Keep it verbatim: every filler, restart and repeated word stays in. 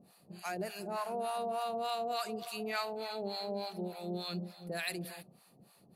على الأرائك ينظرون تعرف